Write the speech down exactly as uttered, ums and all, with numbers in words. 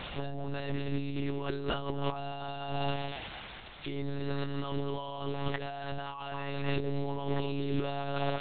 الأماني والأرواح إن الله كان عليكم رقيبا